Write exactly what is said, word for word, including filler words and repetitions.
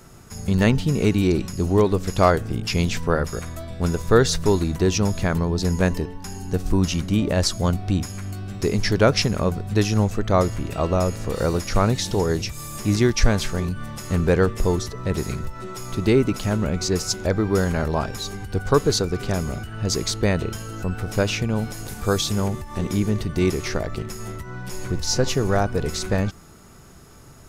In nineteen eighty-eight, the world of photography changed forever when the first fully digital camera was invented, the Fuji D S one P. The introduction of digital photography allowed for electronic storage, easier transferring, and better post-editing. Today, the camera exists everywhere in our lives. The purpose of the camera has expanded from professional to personal and even to data tracking. With such a rapid expansion,